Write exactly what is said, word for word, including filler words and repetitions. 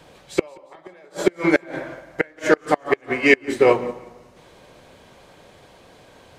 So I'm going to assume that bank shirts aren't going to be used. So